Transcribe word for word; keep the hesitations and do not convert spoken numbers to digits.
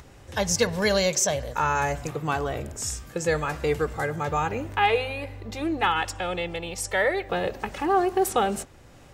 I just get really excited. I think of my legs, because they're my favorite part of my body. I do not own a mini skirt, but I kind of like this one.